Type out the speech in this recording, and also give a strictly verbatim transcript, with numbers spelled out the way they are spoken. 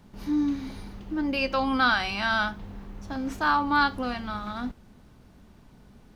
มันดีตรงไหนอ่ะฉันเศร้ามากเลยนะ